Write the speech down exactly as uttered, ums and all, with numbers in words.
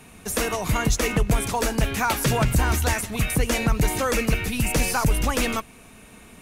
This little hunch, they the ones calling the cops four times last week, saying I'm disturbing the peace, cause I was playing my